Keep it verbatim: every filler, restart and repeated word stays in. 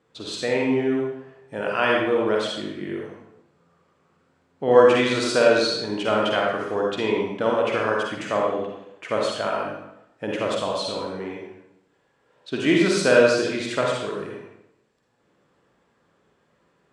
sustain you, and I will rescue you. Or Jesus says in John chapter fourteen, don't let your hearts be troubled, trust God, and trust also in me. So Jesus says that he's trustworthy.